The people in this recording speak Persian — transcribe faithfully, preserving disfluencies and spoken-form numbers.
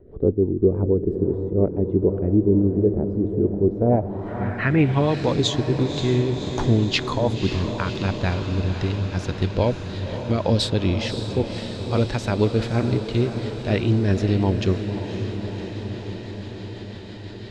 افتاده بود و حوادث بسیار عجیب و غریب و نزول تفسیر سوره کوثر، همه اینها باعث شده بود که کنجکاو بودن اغلب در مورد حضرت باب و آثار ایشون. خب حالا تصور بفرمایید که در این منزل امام جمعه